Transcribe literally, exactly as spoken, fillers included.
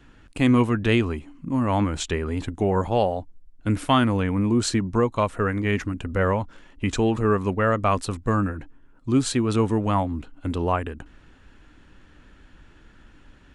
came over daily, or almost daily, to Gore Hall, and finally, when Lucy broke off her engagement to Beryl, he told her of the whereabouts of Bernard. Lucy was overwhelmed and delighted.